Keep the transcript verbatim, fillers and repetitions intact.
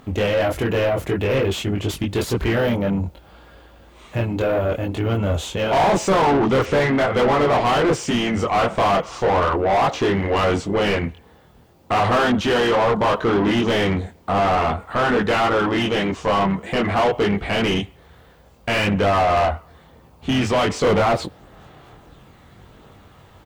day after day after day, she would just be disappearing and and uh, and doing this. Yeah. Also, the thing that the one of the hardest scenes I thought for watching was when uh, her and Jerry Orbach are leaving. Uh, her and her dad are leaving from him helping Penny, and uh, he's like, so that's